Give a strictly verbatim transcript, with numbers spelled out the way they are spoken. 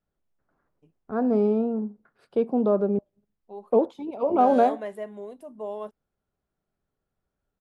Ah, nem. Fiquei com dó da menina. Por- Ou tinha, ou não, Não, né? mas é muito bom.